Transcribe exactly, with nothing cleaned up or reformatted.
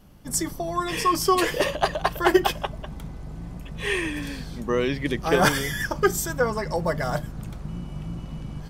I can see forward, I'm so sorry. Frank. Bro, he's gonna kill I, me. I was sitting there, I was like, oh my god.